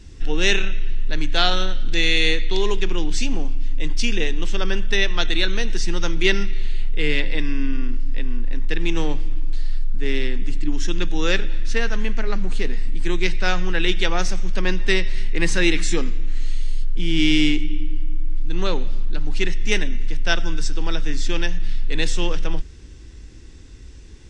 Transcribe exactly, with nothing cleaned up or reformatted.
poder la mitad de todo lo que producimos en Chile, no solamente materialmente, sino también eh, en, en, en términos de distribución de poder, sea también para las mujeres. Y creo que esta es una ley que avanza justamente en esa dirección. Y, de nuevo, las mujeres tienen que estar donde se toman las decisiones, en eso estamos